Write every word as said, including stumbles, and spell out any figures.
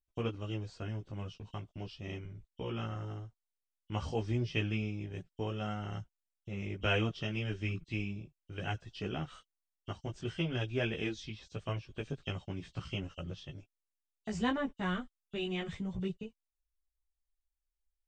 כל הדברים ושמים אותם על השולחן כמו שהם, כל המחובים שלי ואת כל הבעיות שאני מביא איתי ואת את שלך, אנחנו מצליחים להגיע לאיזושהי שפה משותפת כי אנחנו נפתחים אחד לשני. אז למה אתה בעניין חינוך ביתי?